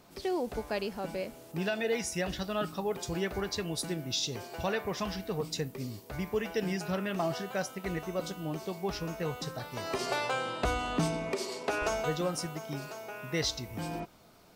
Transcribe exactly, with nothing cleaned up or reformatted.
উপকারী হবে। নিলামের এই সিয়াম সাধনার খবর ছড়িয়ে পড়েছে মুসলিম বিশ্বে, ফলে প্রশংসিত হচ্ছেন তিনি। বিপরীতে নিজ ধর্মের মানুষের কাছ থেকে নেতিবাচক মন্তব্য শুনতে হচ্ছে তাকে। রেজওয়ান সিদ্দিকী, দেশ টিভি।